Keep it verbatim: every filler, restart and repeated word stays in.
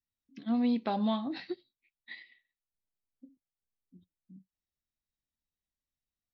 Ah oui, par mois, hein?